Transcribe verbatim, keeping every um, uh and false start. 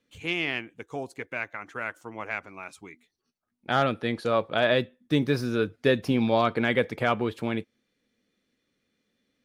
can the Colts get back on track from what happened last week? I don't think so. I, I think this is a dead team walk, and I got the Cowboys twenty.